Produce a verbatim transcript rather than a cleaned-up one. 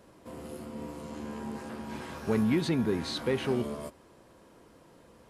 When using these special